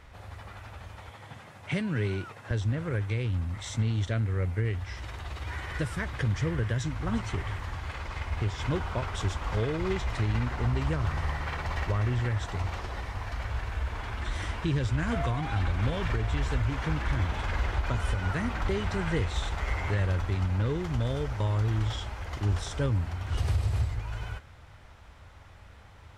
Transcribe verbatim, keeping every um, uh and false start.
Henry has never again sneezed under a bridge. The Fat Controller doesn't like it. His smoke box is always cleaned in the yard while he's resting. He has now gone under more bridges than he can count, but from that day to this, there have been no more boys with stones.